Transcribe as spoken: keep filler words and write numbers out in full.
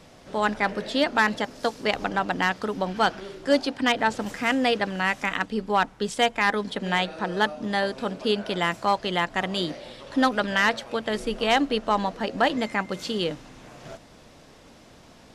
ปอนกัมพูชีบานจัดตกแวะบรรดาบรรดากรุบังวักคือจุดในดาวสำคัญในดำนาการอภิวัตปีเสการรวมจำในผลัดเนอทนทีนกีฬากอกีฬาการณีขนมดำนาชโปเตอร์ซีเกมปีปอมอภัยใบในกัมพูชี